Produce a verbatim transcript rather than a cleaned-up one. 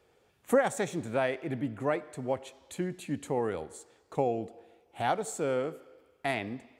For our session today, it'd be great to watch two tutorials called How to Serve and